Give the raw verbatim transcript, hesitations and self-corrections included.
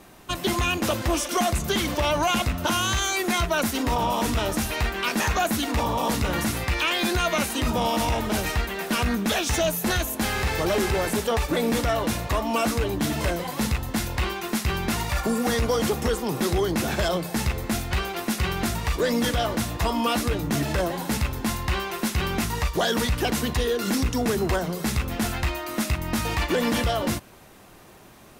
The man to push drugs deeper up. I never see more mess. I never see more mess. I never see more mess. Ambitiousness. Well, I was it up, ring the bell. Come and ring the bell. Who ain't going to prison? They're going to hell. Ring the bell. Come and ring the bell. While we catch retail, you doing well. Ring the bell.